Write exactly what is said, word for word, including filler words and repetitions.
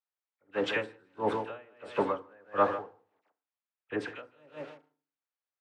когда часть зов тает, освобождая проход. Предсказать